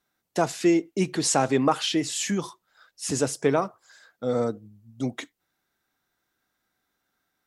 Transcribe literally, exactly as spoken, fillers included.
tu as fait et que ça avait marché sur ces aspects-là. Euh, donc,